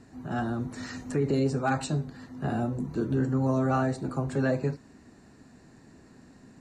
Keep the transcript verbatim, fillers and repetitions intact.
Um, three days of action. Um, there's no other rallies in the country like it.